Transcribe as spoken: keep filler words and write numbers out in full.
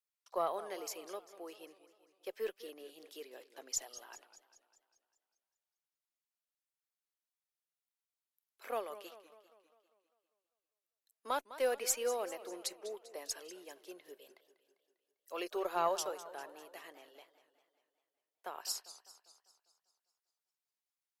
uskoa onnellisiin loppuihin ja pyrkii niihin kirjoittamisellaan. Prologi. Matteo di Sione tunsi puutteensa liiankin hyvin. Oli turhaa osoittaa niitä hänelle. Taas.